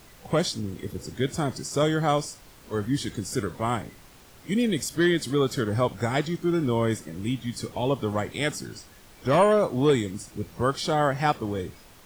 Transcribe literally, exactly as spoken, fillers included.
questioning if it's a good time to sell your house or if you should consider buying. You need an experienced realtor to help guide you through the noise and lead you to all of the right answers. Dara Williams with Berkshire Hathaway